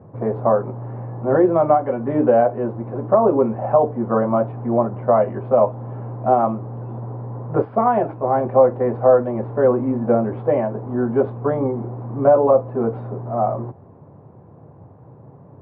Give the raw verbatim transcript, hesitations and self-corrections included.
case hardened. And the reason I'm not going to do that is because it probably wouldn't help you very much if you wanted to try it yourself. Um, the science behind color case hardening is fairly easy to understand. You're just bringing metal up to its um,